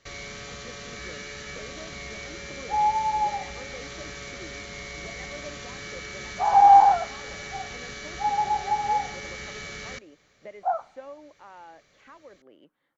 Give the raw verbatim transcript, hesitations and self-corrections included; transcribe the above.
procedure. They will run through whatever they so choose, whenever they want it, whenever they want power. And unfortunately, we're dealing with a Republican Party that is so uh, cowardly